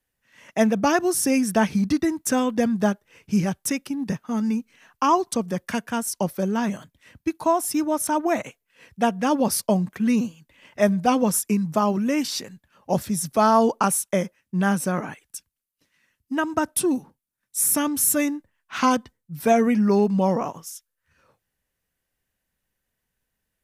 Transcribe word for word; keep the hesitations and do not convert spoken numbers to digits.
And the Bible says that he didn't tell them that he had taken the honey out of the carcass of a lion because he was aware that that was unclean and that was in violation of his vow as a Nazirite. Number two, Samson had very low morals.